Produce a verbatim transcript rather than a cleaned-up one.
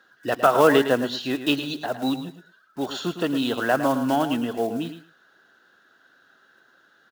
La parole est à Monsieur Elie Aboud pour soutenir l'amendement numéro mille.